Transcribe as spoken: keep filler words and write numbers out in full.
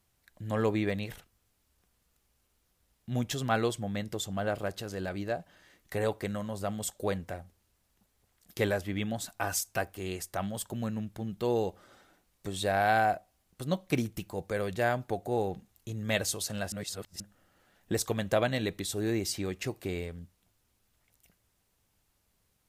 no lo vi venir. Muchos malos momentos o malas rachas de la vida creo que no nos damos cuenta que las vivimos hasta que estamos como en un punto pues ya, pues no crítico, pero ya un poco inmersos en las noches. Les comentaba en el episodio dieciocho que